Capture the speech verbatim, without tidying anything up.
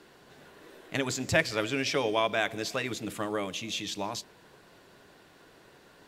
And it was in Texas. I was doing a show a while back, and this lady was in the front row, and she, she's lost